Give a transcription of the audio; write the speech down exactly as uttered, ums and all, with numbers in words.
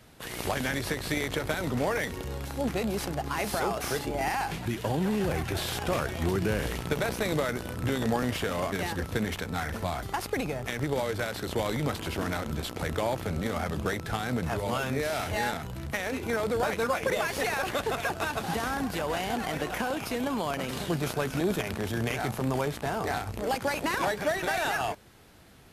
Light ninety-six C H F M, good morning. Oh, good use of the eyebrows. So pretty. Yeah. The only way to start your day. The best thing about doing a morning show is yeah. you're finished at nine o'clock. That's pretty good. And people always ask us, well, you must just run out and just play golf and, you know, have a great time and have do all that. Yeah, yeah, yeah. And, you know, they're right. They're right. Pretty much, yeah. Don, Joanne, and the coach in the morning. We're just like news anchors. You're naked yeah. from the waist down. Yeah. Like right now. Like right now.